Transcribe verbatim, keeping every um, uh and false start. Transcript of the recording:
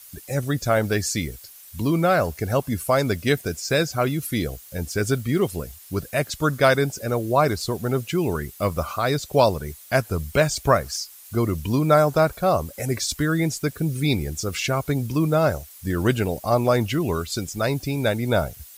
every time they see it. Blue Nile can help you find the gift that says how you feel and says it beautifully, with expert guidance and a wide assortment of jewelry of the highest quality at the best price. Go to Blue Nile dot com and experience the convenience of shopping Blue Nile, the original online jeweler since nineteen ninety-nine.